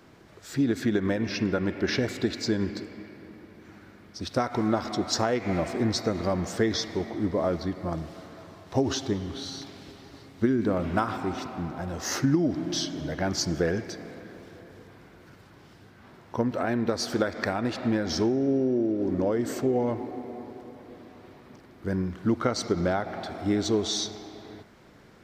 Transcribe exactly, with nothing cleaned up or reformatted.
viele, viele Menschen damit beschäftigt sind, sich Tag und Nacht zu zeigen auf Instagram, Facebook, überall sieht man Postings, Bilder, Nachrichten, eine Flut in der ganzen Welt, kommt einem das vielleicht gar nicht mehr so neu vor, wenn Lukas bemerkt, Jesus